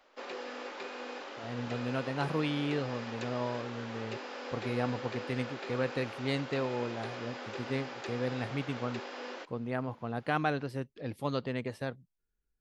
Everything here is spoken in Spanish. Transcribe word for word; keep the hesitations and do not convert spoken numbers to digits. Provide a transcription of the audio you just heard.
en donde no tengas ruidos, donde no, donde, porque digamos, porque tiene que, que verte el cliente o la, la- que tiene que ver en las meetings con, con, digamos, con la cámara, entonces el fondo tiene que ser